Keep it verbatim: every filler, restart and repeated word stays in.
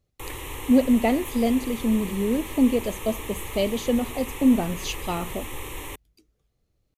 Nur im ganz ländlichen Milieu fungiert das Ostwestfälische noch als Umgangssprache.